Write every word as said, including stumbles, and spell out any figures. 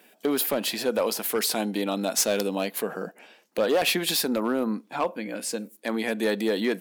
it was fun. She said that was the first time being on that side of the mic for her. But yeah, she was just in the room helping us, and, and we had the idea. You had